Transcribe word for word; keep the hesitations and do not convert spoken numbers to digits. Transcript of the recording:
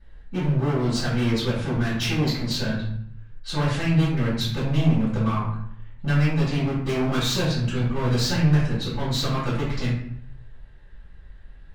Even walls have ears where Fu Manchu is concerned, so I feigned ignorance of the meaning of the mark, knowing that he would be almost certain to employ the same methods upon some other victim.